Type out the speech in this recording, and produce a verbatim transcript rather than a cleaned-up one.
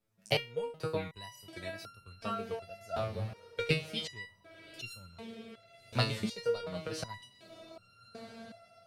È molto complesso tenere sotto controllo il gioco d'azzardo, perché è difficile, ci sono, ma è difficile trovare una persona che